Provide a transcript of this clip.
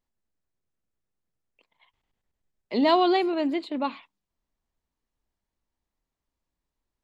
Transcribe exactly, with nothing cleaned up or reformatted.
لا والله ما بنزلش البحر.